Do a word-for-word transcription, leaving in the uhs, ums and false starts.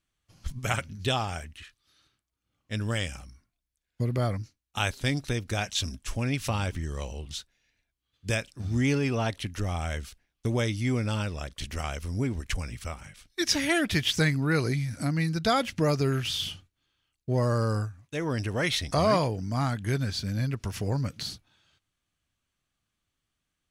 about Dodge and Ram. What about them? I think they've got some twenty-five-year-olds that really like to drive the way you and I like to drive when we were twenty-five. It's a heritage thing, really. I mean, the Dodge brothers were... They were into racing, right? Oh, my goodness, and into performance.